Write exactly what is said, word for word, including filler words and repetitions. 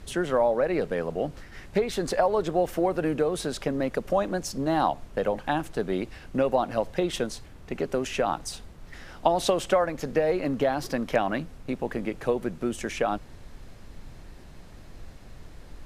Boosters are already available. Patients eligible for the new doses can make appointments now. They don't have to be Novant Health patients to get those shots. Also starting today in Gaston County, people can get COVID booster shots.